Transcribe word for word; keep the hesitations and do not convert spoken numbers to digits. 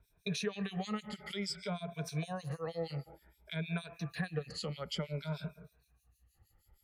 And she only wanted to please God with more of her own and not dependent so much on God.